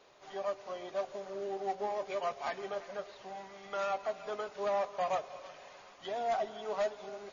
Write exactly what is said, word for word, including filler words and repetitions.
وإذا القبور بعثرت علمت نفس ما قدمت وأخرت. يا أيها الإنسان